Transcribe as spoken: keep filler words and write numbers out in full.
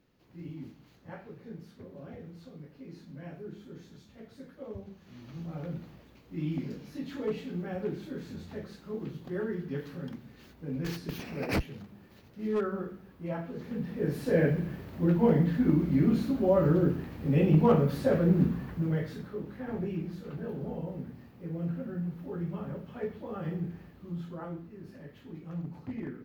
the applicant's reliance on the case Mathers versus Texaco. Mm-hmm. uh, the situation Mathers versus Texaco was very different than this situation. Here, the applicant has said, we're going to use the water in any one of seven New Mexico counties along a one hundred forty mile pipeline whose route is actually unclear.